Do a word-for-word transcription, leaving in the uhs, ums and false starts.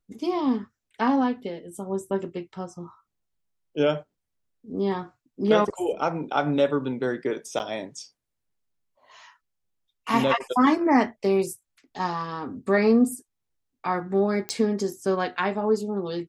Yeah, I liked it. It's always like a big puzzle. Yeah, Yeah. You that's always, cool. I've I've never been very good at science. I, I Never. find that there's uh, brains are more attuned to, so like I've always been really